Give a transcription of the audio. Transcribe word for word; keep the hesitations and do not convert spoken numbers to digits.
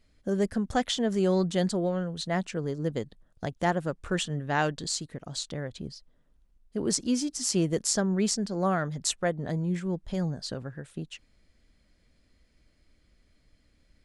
though the complexion of the old gentlewoman was naturally livid, like that of a person vowed to secret austerities. It was easy to see that some recent alarm had spread an unusual paleness over her features.